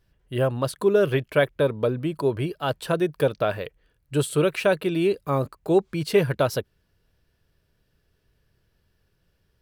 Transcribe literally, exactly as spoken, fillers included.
यह muscular retractor बल्बी को भी आच्छादित करता है, जो सुरक्षा के लिए आँख को पीछे हटा सक